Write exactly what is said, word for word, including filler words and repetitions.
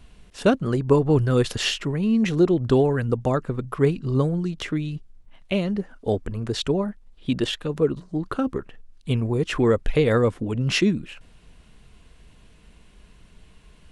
Suddenly, Bobo noticed a strange little door in the bark of a great lonely tree, and, opening this door, he discovered a little cupboard, in which were a pair of wooden shoes.